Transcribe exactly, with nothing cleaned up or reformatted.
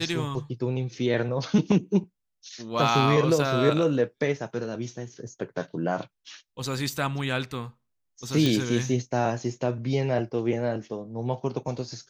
Es un poquito un infierno. Wow, o sea, subirlo, o sea, subirlo le pesa, pero la vista es espectacular. O sea, sí está muy alto. O sea, sí, sí, sí, sí está, sí está bien alto, bien alto. No me acuerdo cuántos